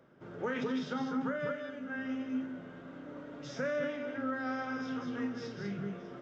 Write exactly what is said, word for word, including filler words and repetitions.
Wish some pretty name, save your eyes from the street.